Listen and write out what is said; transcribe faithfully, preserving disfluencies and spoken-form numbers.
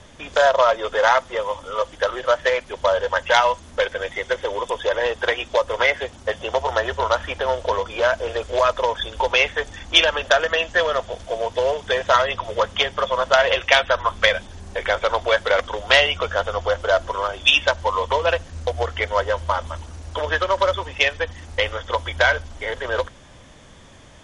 cita de radioterapia en el Hospital Luis Racetti o Padre Machado, perteneciente al Seguro Social, es de tres y cuatro meses. El tiempo promedio por una cita en oncología es de cuatro o cinco meses. Y lamentablemente, bueno, como todos ustedes saben y como cualquier persona sabe, el cáncer no espera. El cáncer no puede esperar por un médico, el cáncer no puede esperar por unas divisas, por los dólares o porque no hayan fármacos. Como si esto no fuera suficiente, en nuestro hospital, que es el primero